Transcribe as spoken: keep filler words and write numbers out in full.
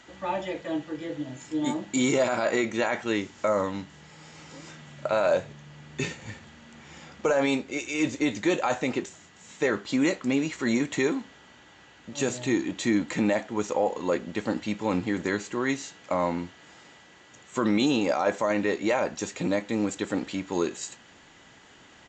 a project on forgiveness, you know? Yeah, exactly. Um, uh, but I mean, it, it's it's good. I think it's therapeutic, maybe for you too, just yeah. to to connect with all like different people and hear their stories. Um, for me, I find it, yeah, just connecting with different people is